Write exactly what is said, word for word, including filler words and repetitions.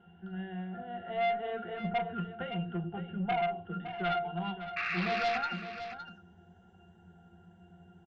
É, é, é um pouco spento, un po' più morto, diciamo, no? Un